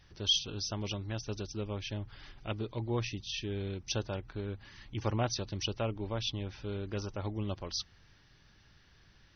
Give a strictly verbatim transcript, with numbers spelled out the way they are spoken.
Też samorząd miasta zdecydował się, aby ogłosić przetarg, informację o tym przetargu właśnie w gazetach ogólnopolskich.